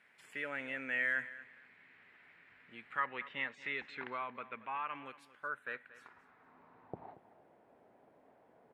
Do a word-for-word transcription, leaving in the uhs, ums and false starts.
feeling in there. You probably can't see it too well, but the bottom looks perfect.